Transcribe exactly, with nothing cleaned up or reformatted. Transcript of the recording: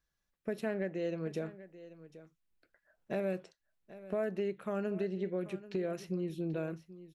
Paçanga diyelim hocam. Paçanga diyelim hocam. Evet. Bu Evet. arada karnım deli gibi acıktı ya senin yüzünden.